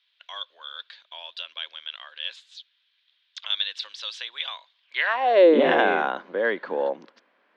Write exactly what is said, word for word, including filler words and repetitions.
artwork, all done by women artists. Um, and it's from So Say We All. Yay! Yeah, very cool.